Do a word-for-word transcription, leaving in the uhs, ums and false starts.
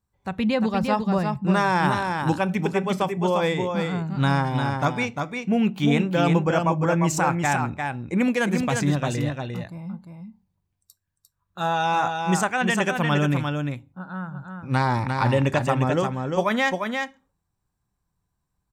Tapi dia tapi bukan soft boy. Nah, nah, bukan tipe-tipe soft boy. boy. Nah, nah, nah, tapi tapi mungkin, mungkin dalam beberapa bulan misalkan, misalkan ini mungkin antisipasinya kali ya. kali ya. Oke. Okay. Okay. Uh, misalkan ada yang dekat sama, sama lu nih. Uh, uh, uh. Nah, nah, ada yang dekat sama, sama lu. Pokoknya pokoknya